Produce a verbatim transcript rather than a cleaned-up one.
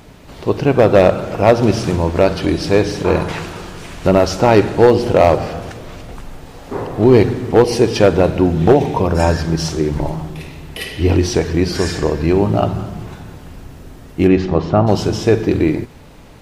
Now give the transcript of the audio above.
To treba da razmislimo, braćo i sestre, da nas taj pozdrav uvijek podsjeća da duboko razmislimo je li se Hristos rodio u nama ili smo samo se setili